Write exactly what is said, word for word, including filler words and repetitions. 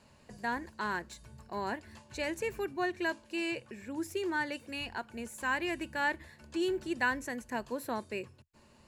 मतदान आज। और चेल्सी फुटबॉल क्लब के रूसी मालिक ने अपने सारे अधिकार टीम की दान संस्था को सौंपे।